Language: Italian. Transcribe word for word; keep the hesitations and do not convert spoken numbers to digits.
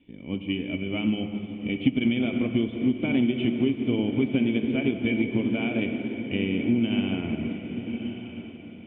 Oggi avevamo, eh, ci premeva proprio sfruttare invece questo, questo anniversario per ricordare eh, una